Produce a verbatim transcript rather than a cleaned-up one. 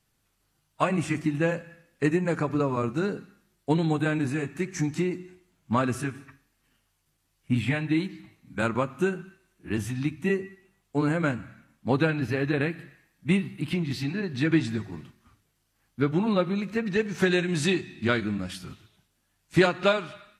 Aynı şekilde Edirne Kapı'da vardı. Onu modernize ettik çünkü maalesef hijyen değil, berbattı, rezillikti. Onu hemen modernize ederek bir ikincisini de Cebeci'de kurduk. Ve bununla birlikte bir de büfelerimizi yaygınlaştırdık. Fiyatlar